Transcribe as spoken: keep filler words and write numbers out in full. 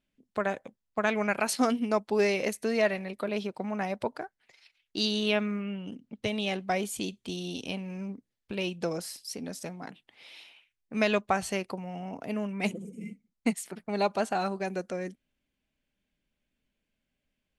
por, a- por alguna razón no pude estudiar en el colegio como una época y em, tenía el Vice City en Play dos si no estoy mal. Me lo pasé como en un mes, es porque me la pasaba jugando todo el